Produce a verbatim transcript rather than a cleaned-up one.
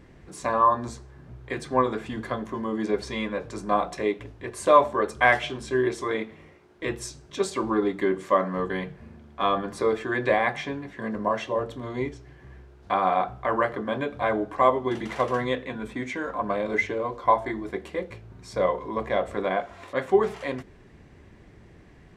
sounds. It's one of the few kung fu movies I've seen that does not take itself or its action seriously. It's just a really good, fun movie. Um, and so if you're into action, if you're into martial arts movies, uh, I recommend it. I will probably be covering it in the future on my other show, Coffee with a Kick. So look out for that. My fourth and